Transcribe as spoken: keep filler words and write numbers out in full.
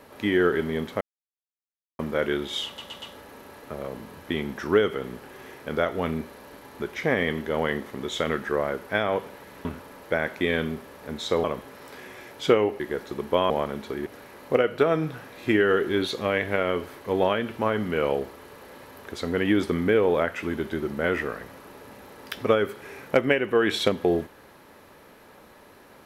gear in the entire that is um, being driven, and that one, the chain going from the center drive out, back in, and so on. So you get to the bottom one until you... What I've done here is I have aligned my mill, because I'm going to use the mill actually to do the measuring. But I've, I've made a very simple